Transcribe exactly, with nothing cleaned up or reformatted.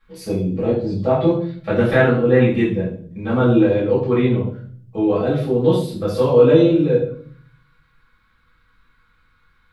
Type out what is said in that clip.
البرايتنس بتاعته، فده فعلا قليل جدا. انما ال- الاوبو رينو هو ألف ونص بس هو قليل.